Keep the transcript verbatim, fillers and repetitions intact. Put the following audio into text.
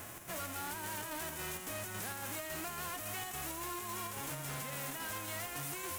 amar, nadie más que tú llena mi existencia.